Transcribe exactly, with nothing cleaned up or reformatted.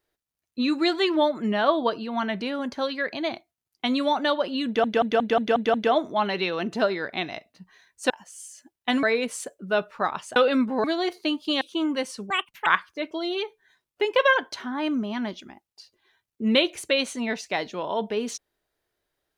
you really won't know what you want to do until you're in it. And you won't know what you don't don't don't don't don't don't, don't want to do until you're in it. So yes, embrace the process. So embrace really thinking of making this work practically. Think about time management. Make space in your schedule based